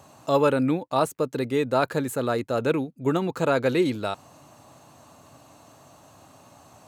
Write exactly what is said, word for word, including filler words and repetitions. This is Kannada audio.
ಅವರನ್ನು ಆಸ್ಪತ್ರೆಗೆ ದಾಖಲಿಸಲಾಯಿತಾದರೂ ಗುಣಮುಖರಾಗಲೇ ಇಲ್ಲ.